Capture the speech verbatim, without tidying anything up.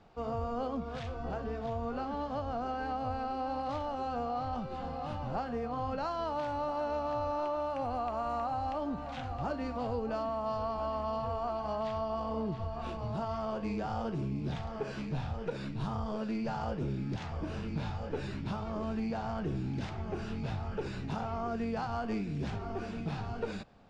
علي مولاي علي مولاي علي مولاي علي علي علي علي علي علي علي علي